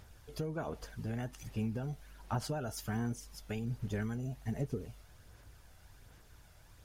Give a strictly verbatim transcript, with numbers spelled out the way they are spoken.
throughout the United Kingdom, as well as France, Spain, Germany and Italy.